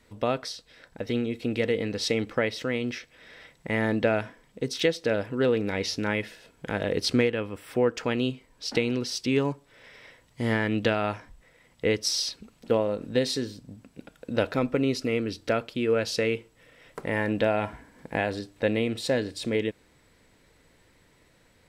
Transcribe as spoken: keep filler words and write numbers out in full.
bucks. I think you can get it in the same price range, and uh, it's just a really nice knife. Uh, it's made of a four twenty stainless steel, and uh, it's well, this is the company's name is Duck U S A, and uh, as the name says, it's made in